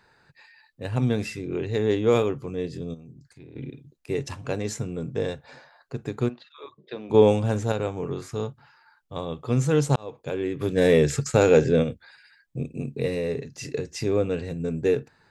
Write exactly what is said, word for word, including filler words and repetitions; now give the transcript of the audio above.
한 명씩을 해외 유학을 보내주는 그게 잠깐 있었는데 그때 건축 전공한 사람으로서 어, 건설 사업 관리 분야의 석사 과정에 지- 지원을 했는데